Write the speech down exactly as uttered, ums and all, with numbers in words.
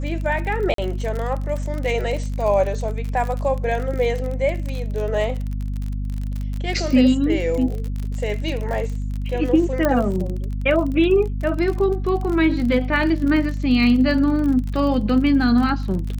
vi vagamente, eu não aprofundei na história, eu só vi que tava cobrando mesmo indevido, né? O que aconteceu? Sim. Você viu? Mas eu não fui então, muito fundo. Eu vi, eu vi com um pouco mais de detalhes, mas assim, ainda não tô dominando o assunto.